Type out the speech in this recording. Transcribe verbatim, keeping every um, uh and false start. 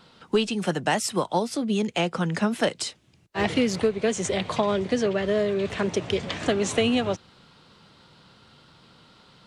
Waiting for the bus will also be an aircon comfort. I feel it's good because it's aircon, because the weather, we can't take it. So we're staying here for